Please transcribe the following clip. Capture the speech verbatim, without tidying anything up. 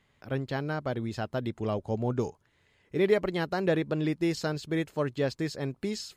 rencana pariwisata di Pulau Komodo. Ini dia pernyataan dari peneliti Sun Spirit for Justice and Peace,